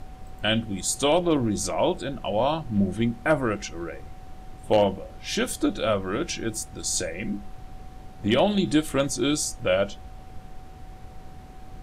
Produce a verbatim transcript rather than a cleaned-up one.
and we store the result in our moving average array. For the shifted average, it's the same. The only difference is that